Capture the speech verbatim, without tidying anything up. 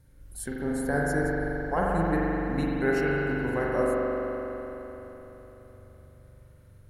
Circumstances might be big pressure to provide us